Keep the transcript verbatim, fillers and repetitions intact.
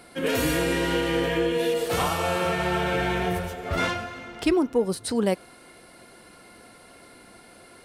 Kim und Boris Zulek